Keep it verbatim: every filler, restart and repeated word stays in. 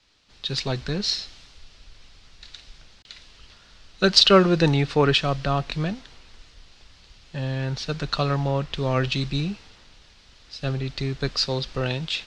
just like this. Let's start with a new Photoshop document and set the color mode to R G B, seventy-two pixels per inch.